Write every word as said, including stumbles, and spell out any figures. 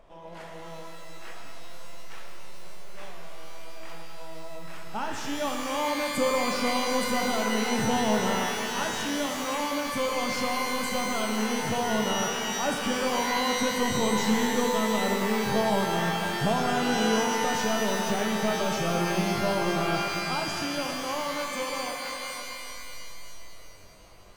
عرشیان نام تو را شام و سحر میخوانم، عرشیان نام تو را شام و سحر میخوانم، از کرامات تو خورشید و قمر میخوانم، تا همیون بشر و کیف بشر میخوانم.